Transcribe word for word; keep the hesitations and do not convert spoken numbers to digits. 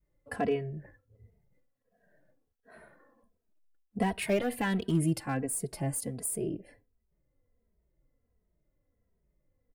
cut-in. That traitor found easy targets to test and deceive.